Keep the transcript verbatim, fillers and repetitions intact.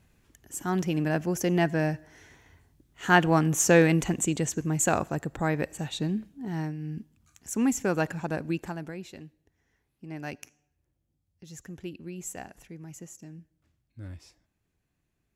sound healing, but I've also never had one so intensely just with myself, like a private session. Um, it almost feels like I've had a recalibration, you know, like a just complete reset through my system. Nice.